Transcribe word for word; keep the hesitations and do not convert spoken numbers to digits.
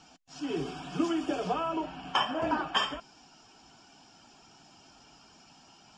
No intervalo.